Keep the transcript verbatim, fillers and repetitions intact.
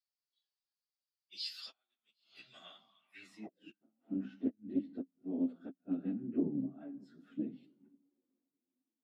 Ich frage mich immer, wie Sie es schaffen, ständig das Wort Referendum einzuflechten.